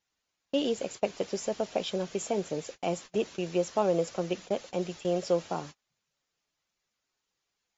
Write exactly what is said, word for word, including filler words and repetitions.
He is expected to serve a fraction of his sentence, as did previous foreigners convicted and detained so far.